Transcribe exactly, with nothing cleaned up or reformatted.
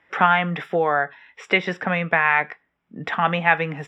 primed for Stitches coming back, Tommy having his